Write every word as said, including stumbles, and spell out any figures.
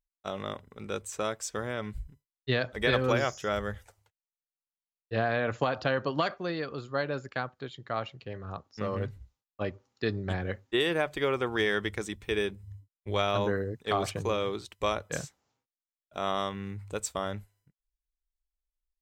I don't know. That sucks for him. Yeah. Again, a playoff was, driver. Yeah, I had a flat tire, but luckily it was right as the competition caution came out, so mm-hmm. it like didn't matter. He did have to go to the rear because he pitted well. It was closed, but yeah. um, that's fine.